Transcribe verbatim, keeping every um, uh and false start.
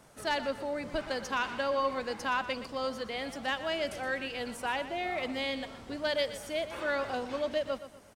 Side before we put the top dough over the top and close it in, so that way it's already inside there, and then we let it sit for a, a little bit before